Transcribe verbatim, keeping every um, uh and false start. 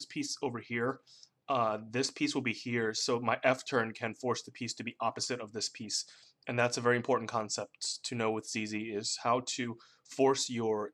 piece over here, uh, this piece will be here, so my F turn can force the piece to be opposite of this piece. And that's a very important concept to know with Z Z, is how to force your